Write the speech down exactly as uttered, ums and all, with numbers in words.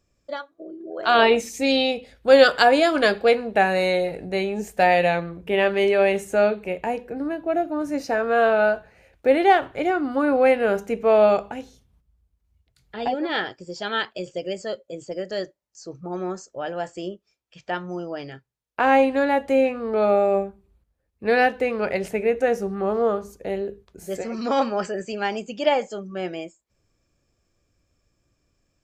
Era muy bueno. Ay, sí. Bueno, había una cuenta de, de Instagram que era medio eso, que, ay, no me acuerdo cómo se llamaba, pero era, eran muy buenos, tipo, ay, Hay una que se llama El secreto, El secreto de sus momos o algo así, que está muy buena. ay, no la tengo. No la tengo. El secreto de sus momos, el... De sus se- momos encima, ni siquiera de sus memes.